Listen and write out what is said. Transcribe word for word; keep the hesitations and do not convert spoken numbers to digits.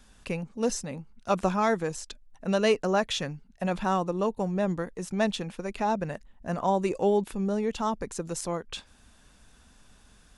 listening, of the harvest and the late election, and of how the local member is mentioned for the cabinet, and all the old familiar topics of the sort.